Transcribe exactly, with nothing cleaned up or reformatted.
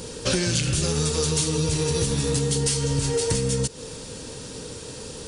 is love.